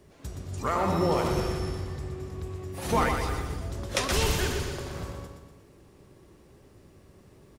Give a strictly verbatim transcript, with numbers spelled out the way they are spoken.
Round one. Fight!